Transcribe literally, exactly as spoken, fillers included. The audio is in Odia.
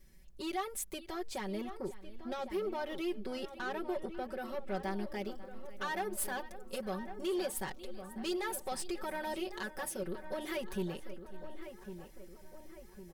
ଇରାନ ସ୍ଥିତ ଚ୍ୟାନେଲକୁ ନଭେମ୍ବରରେ ଦୁଇ ଆରବ ଉପଗ୍ରହ ପ୍ରଦାନକାରୀ ଆରବସାଟ ଏବଂ ନିଲେସାଟ ବିନା ସ୍ପଷ୍ଟୀକରଣରେ ଆକାଶରୁ ଓହ୍ଲାଇଥିଲେ।